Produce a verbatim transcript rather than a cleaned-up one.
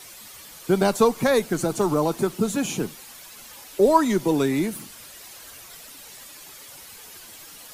then that's okay because that's a relative position. Or you believe